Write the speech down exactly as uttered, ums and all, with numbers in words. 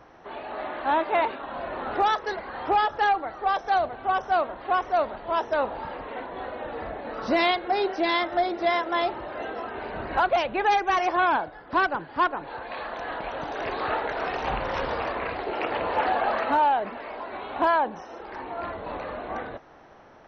Okay. Cross, the, cross over, cross over, cross over, cross over, cross over. Gently, gently, gently. Okay, give everybody a hug. Hug them, hug them. Hug. Hugs.